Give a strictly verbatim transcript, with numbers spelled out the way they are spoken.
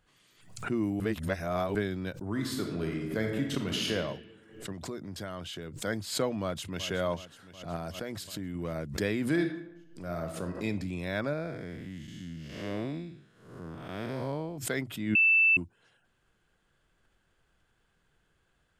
who have been recently, thank you to Michelle from Clinton Township. Thanks so much, Michelle. Uh, thanks to uh, David uh, from Indiana. Oh, thank you.